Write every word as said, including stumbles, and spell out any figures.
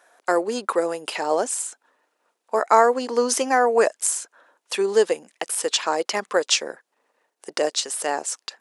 Are we growing callous? Or are we losing our wits through living at such high temperature? The Duchess asked.